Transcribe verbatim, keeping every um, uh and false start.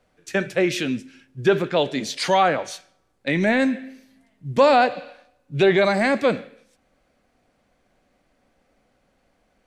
temptations, difficulties, trials. Amen? But they're going to happen.